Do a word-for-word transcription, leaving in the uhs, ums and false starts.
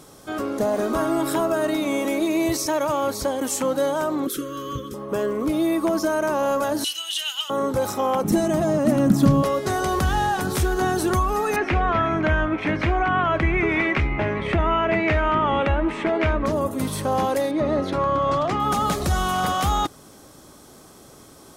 در من خبری نیست، سراسر شدم تو، من میگذرم از دو جهان به خاطر تو. دل من شد از روی کاندم که تو را دید، من چاره عالم شدم و بیچاره تو.